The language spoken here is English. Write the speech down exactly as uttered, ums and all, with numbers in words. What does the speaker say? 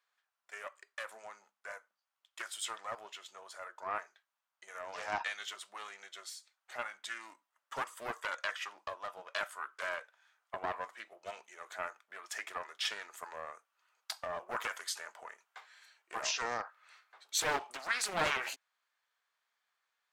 they everyone that gets to a certain level just knows how to grind, you know, yeah. and, and is just willing to just kind of do put forth that extra uh, level of effort that a lot of other people won't, you know, kind of be able to take it on the chin from a uh, work ethic standpoint. You For know? Sure. So the reason why you're